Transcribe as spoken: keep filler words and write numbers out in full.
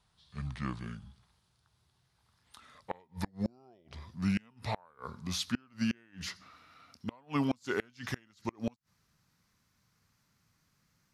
am giving. Uh, the world, the empire, the spirit of the age not only wants to educate us, but it wants